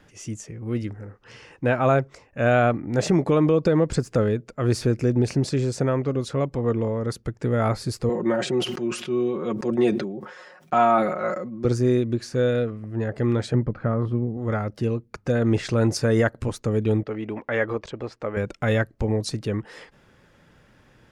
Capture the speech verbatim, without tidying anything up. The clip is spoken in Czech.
Tisíci, uvidíme. No. Ne, ale e, naším úkolem bylo téma představit a vysvětlit. Myslím si, že se nám to docela povedlo, respektive já si z toho odnáším spoustu podnětů. A brzy bych se v nějakém našem podcastu vrátil k té myšlence, jak postavit Jontový dům a jak ho třeba stavět a jak pomoci těm,